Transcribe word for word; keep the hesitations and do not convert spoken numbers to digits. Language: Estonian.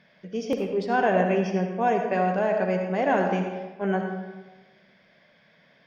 Et isegi kui saarele reisinud paarid peavad aega veetma eraldi, on nad